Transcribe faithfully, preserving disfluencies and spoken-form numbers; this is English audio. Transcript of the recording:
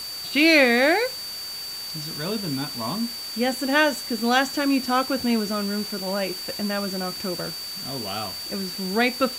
Sheer? Has it really been that long? Yes, it has, because the last time you talked with me was on Room for the Life, and that was in October. Oh, wow. It was right before